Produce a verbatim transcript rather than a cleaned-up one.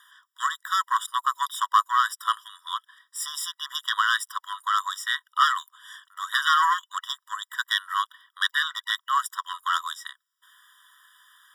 পৰীক্ষাৰ প্ৰশ্নকাকত ছপা কৰা স্থানসমূহত C C T V camera স্থাপন কৰা হৈছে আৰু দুহেজাৰৰো অধিক পৰীক্ষা কেন্দ্ৰত মেটেল ডিটেক্টৰ স্থাপন কৰা হৈছে।